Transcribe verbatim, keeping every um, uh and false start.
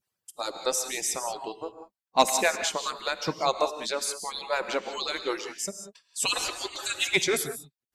Abi nasıl bir insan olduğunu. Askermiş falan filan çok anlatmayacağım, spoiler vermeyeceğim, oraları göreceksin. Sonra bunları niye geçiriyorsun?